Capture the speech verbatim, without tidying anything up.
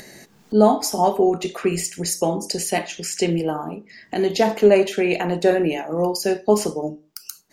Loss of or decreased response to sexual stimuli and ejaculatory anhedonia are also possible.